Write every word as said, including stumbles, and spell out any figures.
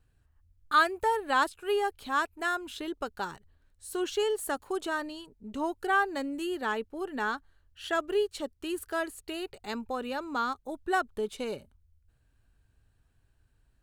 આંતરરાષ્ટ્રીય ખ્યાતનામ શિલ્પકાર સુશીલ સખુજાની ઢોક્રા નંદી રાયપુરના શબરી છત્તીસગઢ સ્ટેટ એમ્પોરિયમમાં ઉપલબ્ધ છે.